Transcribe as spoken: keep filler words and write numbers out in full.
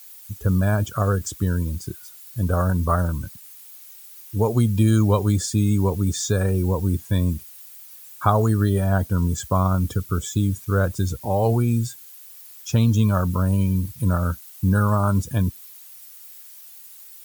to match our experiences and our environment. What we do, what we see, what we say, what we think, how we react and respond to perceived threats is always changing our brain and our neurons and